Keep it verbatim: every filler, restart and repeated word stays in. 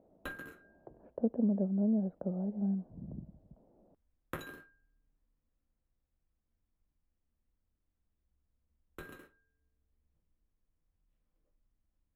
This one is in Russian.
Что-то мы давно не разговариваем.